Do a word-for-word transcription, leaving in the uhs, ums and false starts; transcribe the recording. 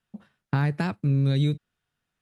hai tab ừ, YouTube